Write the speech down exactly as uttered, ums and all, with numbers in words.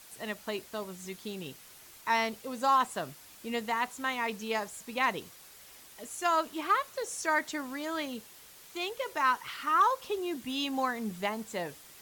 and a plate filled with zucchini. And it was awesome. You know, that's my idea of spaghetti. So you have to start to really think about how can you be more inventive